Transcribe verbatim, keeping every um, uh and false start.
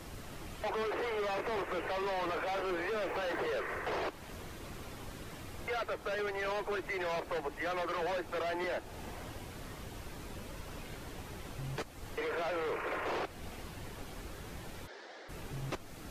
Около синего автобуса остановлено на ходу, сделай сайт. Я-то стою не около синего автобуса, я на другой стороне. Перехожу.